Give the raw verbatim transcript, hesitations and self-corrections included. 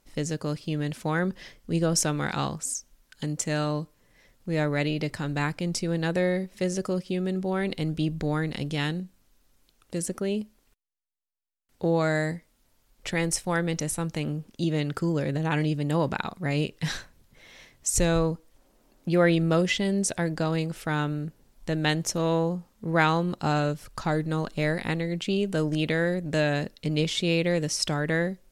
physical human form, we go somewhere else until we are ready to come back into another physical human born and be born again physically, or transform into something even cooler that I don't even know about, right? So your emotions are going from the mental realm of cardinal air energy, the leader, the initiator, the starter,